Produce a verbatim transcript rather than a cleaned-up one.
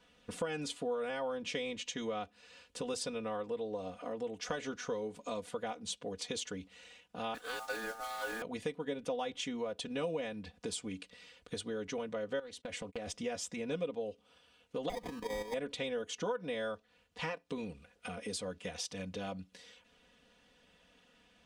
friends for an hour and change to uh, to listen in our little uh, our little treasure trove of forgotten sports history. Uh, we think we're going to delight you uh, to no end this week because we are joined by a very special guest. Yes, the inimitable, the legendary entertainer extraordinaire, Pat Boone uh, is our guest, and. Um,